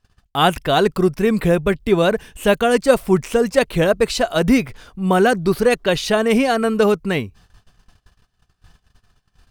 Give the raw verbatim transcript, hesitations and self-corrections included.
आजकाल कृत्रिम खेळपट्टीवर सकाळच्या फुटसलच्या खेळापेक्षा अधिक मला दुसऱ्या कशानेही आनंद होत नाही.